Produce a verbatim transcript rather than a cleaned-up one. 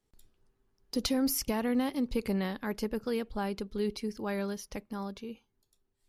The terms scatternet and piconet are typically applied to Bluetooth wireless technology.